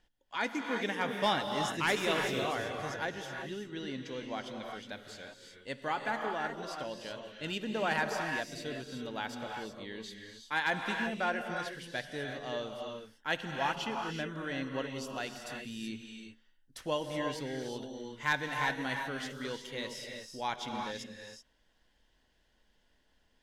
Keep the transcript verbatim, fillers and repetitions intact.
I think we're gonna have fun. Is the T L C R, because I just really, really enjoyed watching the first episode. It brought back a lot of nostalgia, and even though I have seen the episode within the last couple of years, I, I'm thinking about it from this perspective of I can watch it remembering what it was like to be twelve years old, haven't had my first real kiss, watching this.